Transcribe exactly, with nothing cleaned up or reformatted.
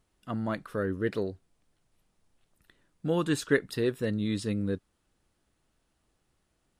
a micro riddle. More descriptive than using the